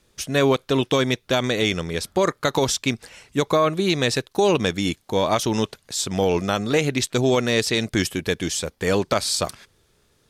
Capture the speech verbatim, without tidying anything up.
Neuvottelutoimittajamme Eino-mies Porkkakoski, joka on viimeiset kolme viikkoa asunut Smolnan lehdistöhuoneeseen pystytetyssä teltassa.